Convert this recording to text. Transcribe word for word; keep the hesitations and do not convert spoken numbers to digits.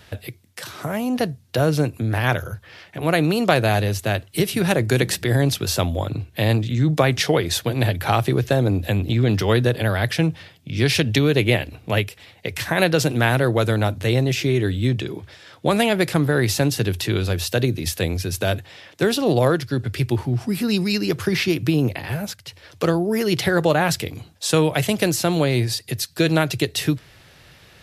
It kind of doesn't matter. And what I mean by that is that if you had a good experience with someone and you by choice went and had coffee with them and, and you enjoyed that interaction, you should do it again. Like, it kind of doesn't matter whether or not they initiate or you do. One thing I've become very sensitive to as I've studied these things is that there's a large group of people who really, really appreciate being asked, but are really terrible at asking. So I think in some ways it's good not to get too